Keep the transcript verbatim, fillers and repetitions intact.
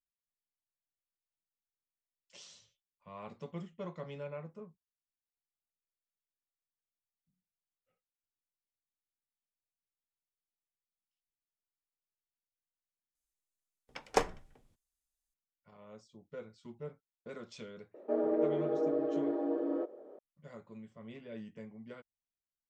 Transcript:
Harto, pero, pero caminan harto. Ah, súper, súper, pero chévere. También me gusta mucho viajar con mi familia y tengo un viaje